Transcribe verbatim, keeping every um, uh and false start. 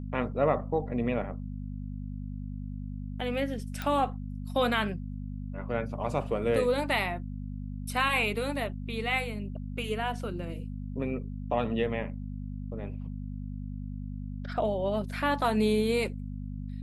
อ่าแล้วแบบพวกอนิเมะเหรอครับอนิเมะชอบโคนันอ่าคนนั้นอ๋อสอบสวนเลยดูตั้งแต่ใช่ดูตั้งแต่ปีแรกยันปีล่าสุดเลยมันตอนมันเยอะไหมอะคนนั้นโอ้ถ้าตอนนี้